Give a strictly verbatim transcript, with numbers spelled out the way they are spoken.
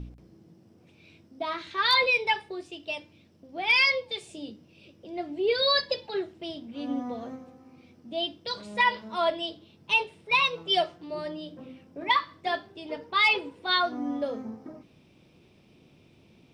The Owl and the Pussycat went to sea in a beautiful fragrant boat. They took some honey and plenty of money wrapped up in a five-pound note.